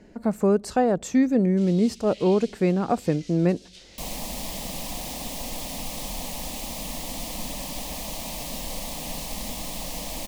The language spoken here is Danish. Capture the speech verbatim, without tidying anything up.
Danmark har fået treogtyve nye ministre, otte kvinder og femten mænd.